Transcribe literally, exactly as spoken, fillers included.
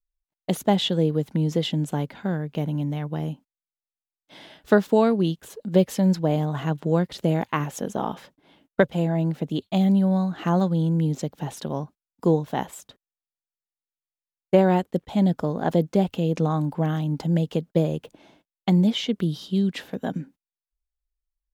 especially with musicians like her getting in their way. For four weeks, Vixen's Wail have worked their asses off, preparing for the annual Halloween music festival, Ghoulfest. They're at the pinnacle of a decade-long grind to make it big, and this should be huge for them.